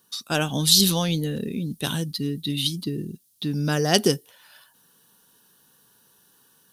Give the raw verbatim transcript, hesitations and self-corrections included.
Alors en vivant une, une période de de vie de de malade